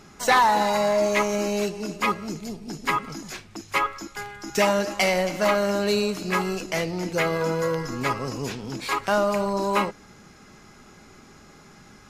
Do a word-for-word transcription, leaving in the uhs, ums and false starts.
Don't ever leave me and go, no. Oh.